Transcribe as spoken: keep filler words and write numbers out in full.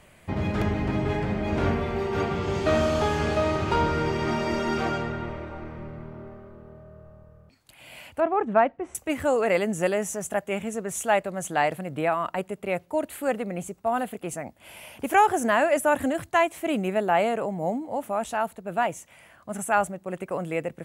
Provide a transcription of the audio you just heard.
Daar word wyd bespiegel oor Helen Zille se strategiese besluit om as leier van die D A uit te tree kort voor die munisipale verkiesing. Die vraag is nou, is daar genoeg tyd vir die nuwe leier om hom of haarself te bewys? Ons gesels met politieke ontleder